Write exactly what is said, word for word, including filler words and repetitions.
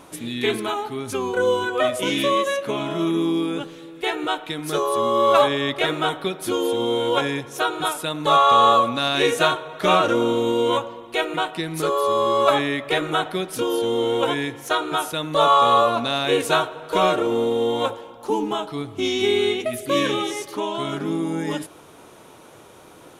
Kematsure, kemakotsure, samatonai zakaru. Kematsure, kemakotsure, samatonai zakaru. Kuma hi is liskoru.